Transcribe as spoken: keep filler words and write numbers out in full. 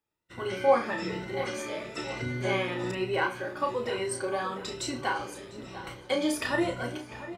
twenty-four hundred the next day. Then maybe after a couple days go down to two thousand. And just cut it like